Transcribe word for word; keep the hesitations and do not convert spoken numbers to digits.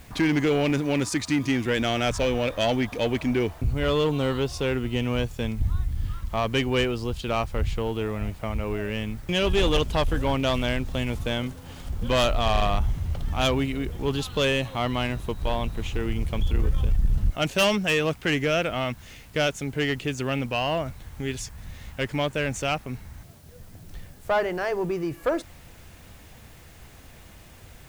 Two to go one to one to sixteen teams right now, and that's all we want. All we all we can do. We were a little nervous there to begin with, and a uh, big weight was lifted off our shoulder when we found out we were in. And it'll be a little tougher going down there and playing with them, but uh, I, we, we we'll just play our minor football, and for sure we can come through with it. On film, they look pretty good. Um, got some pretty good kids to run the ball, and we just got to come out there and stop them. Friday night will be the first